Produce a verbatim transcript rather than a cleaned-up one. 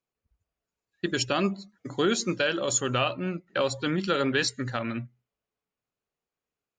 Sie bestand zum größten Teil aus Soldaten, die aus dem Mittleren Westen kamen.